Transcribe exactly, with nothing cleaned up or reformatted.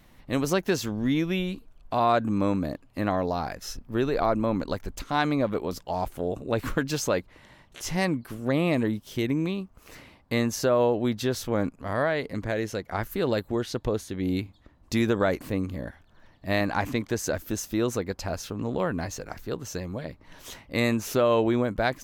And it was like this really odd moment in our lives. Really odd moment. Like the timing of it was awful. Like we're just like, ten grand, are you kidding me? And so we just went, all right. And Patty's like, I feel like we're supposed to be, do the right thing here. And I think this, this feels like a test from the Lord. And I said, I feel the same way. And so we went back